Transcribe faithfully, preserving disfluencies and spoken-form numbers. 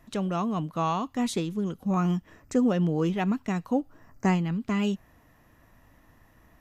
Trong đó gồm có ca sĩ Vương Lực Hoằng, Trương Huệ Muội ra mắt ca khúc Tay Nắm Tay.